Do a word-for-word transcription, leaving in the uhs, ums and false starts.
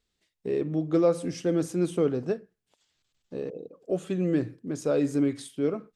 E, bu Glass üçlemesini söyledi. E, o filmi mesela izlemek istiyorum.